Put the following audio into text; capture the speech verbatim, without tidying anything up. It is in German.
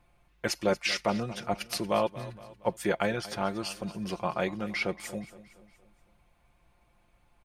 Es bleibt spannend abzuwarten, ob wir eines Tages von unserer eigenen Schöpfung